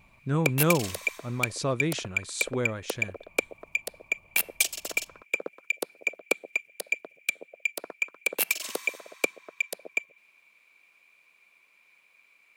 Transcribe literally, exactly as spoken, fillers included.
No, no, on my salvation I swear I shan't.